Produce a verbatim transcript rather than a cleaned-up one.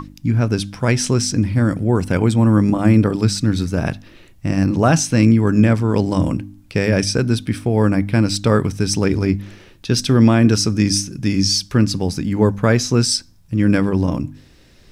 You have this priceless inherent worth. I always want to remind our listeners of that. And last thing, you are never alone. Okay, I said this before, and I kind of start with this lately, just to remind us of these, these principles, that you are priceless and you're never alone.